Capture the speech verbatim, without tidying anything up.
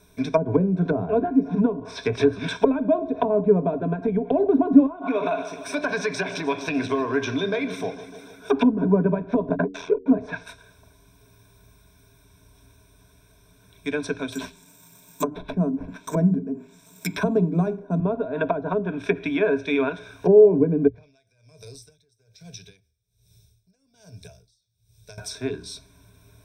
about when to die. Oh, that is nonsense. It isn't. Well, I won't argue about the matter. You always want to argue about things. But that is exactly what things were originally made for. Upon my word, if I thought that, I'd shoot myself. You don't suppose that much chance of Gwendolen becoming like her mother in about one hundred fifty years, do you, Aunt? All women become like their mothers. That is their tragedy. No man does. That's his.